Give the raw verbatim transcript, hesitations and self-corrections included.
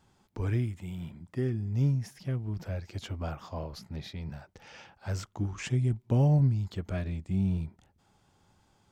بریدیم دل نیست کبوتر که چو برخاست نشیند. از گوشه بامی که پریدیم